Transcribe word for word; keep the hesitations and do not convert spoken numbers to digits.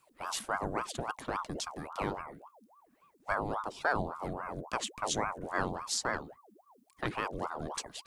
As for the rest of the contents of the gallery, they were below the round dispossessed villa cell, and had little interest.